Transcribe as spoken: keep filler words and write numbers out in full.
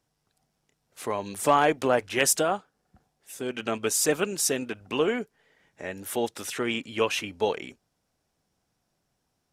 From five, Black Jester. Third to number seven, Sended Blue. And fourth to three, Yoshi Boy.